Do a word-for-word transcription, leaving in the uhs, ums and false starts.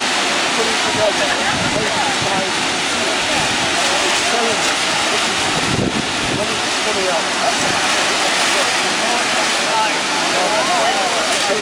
putting together both sides, telling when it's fully up.